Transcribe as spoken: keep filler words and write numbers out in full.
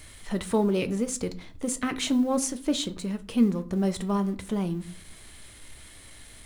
had formerly existed, this action was sufficient to have kindled the most violent flame.